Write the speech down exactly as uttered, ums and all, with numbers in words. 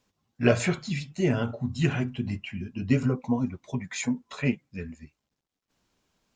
La furtivité a un coût direct d'étude, de développement et de production très élevé.